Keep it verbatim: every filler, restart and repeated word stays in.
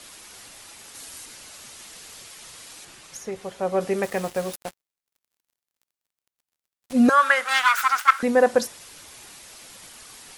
Sí, por favor, dime que no te gusta. No me digas, eres la primera persona.